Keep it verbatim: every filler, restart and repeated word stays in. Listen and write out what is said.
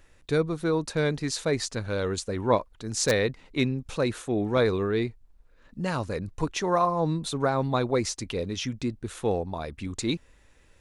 D'Urberville turned his face to her as they rocked and said, in playful raillery, "Now then, put your arms around my waist again as you did before, my beauty."